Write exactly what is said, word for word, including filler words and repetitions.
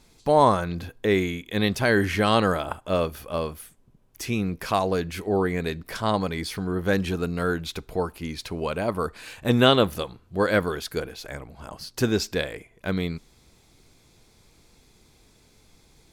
spawned a an entire genre of of teen college-oriented comedies, from Revenge of the Nerds to Porky's to whatever, and none of them were ever as good as Animal House to this day. I mean,